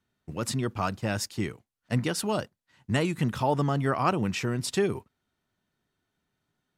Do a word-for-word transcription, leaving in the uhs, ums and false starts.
what's in your podcast queue. And guess what? Now you can call them on your auto insurance too.